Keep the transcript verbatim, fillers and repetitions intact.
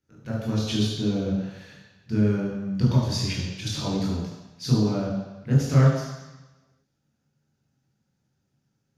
That was just the the the conversation, just how it went. So uh, let's start.